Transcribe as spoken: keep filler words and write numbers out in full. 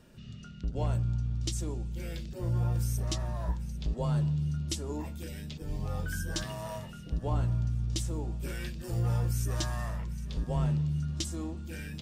One, two, one, two, one, two, one, two.